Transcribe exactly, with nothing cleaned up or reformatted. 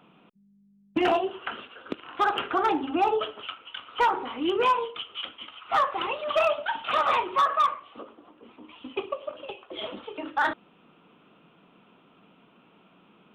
Ready? Salsa, come on, you ready? Salsa, are you ready? Salsa, are you ready? Come on, Salsa! Come on.